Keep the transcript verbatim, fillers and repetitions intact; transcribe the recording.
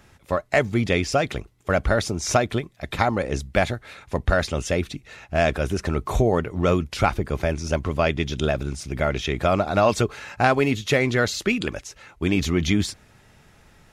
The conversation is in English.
for everyday cycling. For a person cycling, a camera is better for personal safety because uh, this can record road traffic offences and provide digital evidence to the Garda Síochána. And also, uh, we need to change our speed limits. We need to reduce